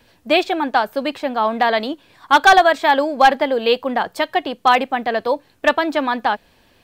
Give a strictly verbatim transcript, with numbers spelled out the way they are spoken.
దేశమంతా సుభిక్షంగా ఉండాలని, అకాల వర్షాలు, వరదలు లేకుండా చక్కటి పాడి పంటలతో ప్రపంచమంతా